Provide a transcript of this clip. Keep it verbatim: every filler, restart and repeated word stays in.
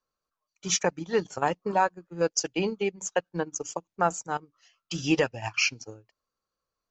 Die stabile Seitenlage gehört zu den lebensrettenden Sofortmaßnahmen, die jeder beherrschen sollte.